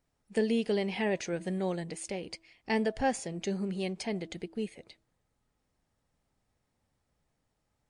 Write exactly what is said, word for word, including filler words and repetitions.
the legal inheritor of the Norland estate, and the person to whom he intended to bequeath it.